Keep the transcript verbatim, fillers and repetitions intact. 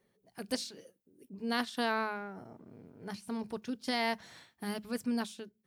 Ale też nasza, nasze samopoczucie, powiedzmy nasze